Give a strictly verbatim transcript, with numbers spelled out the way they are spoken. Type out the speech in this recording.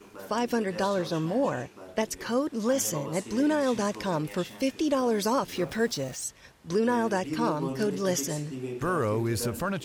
five hundred dollars or more. That's code LISTEN at Blue Nile dot com for fifty dollars off your purchase. Blue Nile dot com, code LISTEN. Burrow is a furniture